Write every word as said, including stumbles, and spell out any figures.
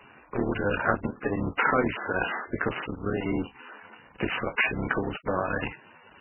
order hadn't been processed because of the disruption caused by